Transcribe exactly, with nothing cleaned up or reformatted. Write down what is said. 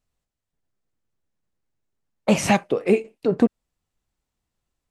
Exacto. eh, tú, tú